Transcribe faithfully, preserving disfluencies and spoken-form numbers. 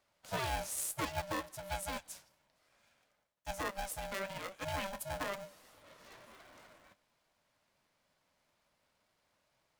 Please stay back to visit. He's obviously very here. Anyway, let's move on.